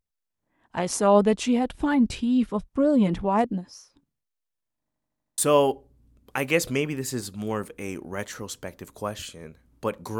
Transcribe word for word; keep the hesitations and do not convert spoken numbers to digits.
I saw that she had fine teeth of brilliant whiteness. So, I guess maybe this is more of a retrospective question, but